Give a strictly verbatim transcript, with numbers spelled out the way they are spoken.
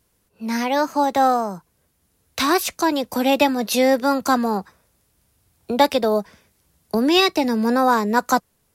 なるほど。確かにこれでも十分かも。だけど、お目当てのものはなかった。